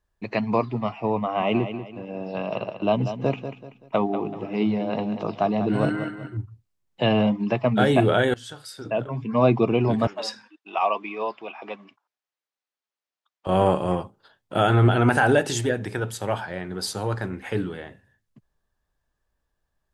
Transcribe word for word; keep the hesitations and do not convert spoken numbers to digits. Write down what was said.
اللي كان برضو مع هو مع عائلة آه لانستر، أو اللي هي اللي أنت قلت عليها دلوقتي. مم. آم، ده كان بيساعد ايوه ايوه الشخص بيساعدهم في إن هو يجر اللي لهم كان مثلا بيسأل. العربيات والحاجات دي. اه اه آه، انا ما انا ما اتعلقتش بيه قد كده بصراحة يعني، بس هو كان حلو يعني.